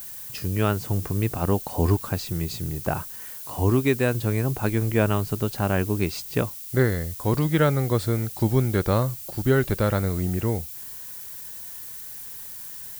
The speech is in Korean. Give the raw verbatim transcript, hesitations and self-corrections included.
중요한 성품이 바로 거룩하심이십니다. 거룩에 대한 정의는 박용규 아나운서도 잘 알고 계시죠? 네, 거룩이라는 것은 구분되다, 구별되다라는 의미로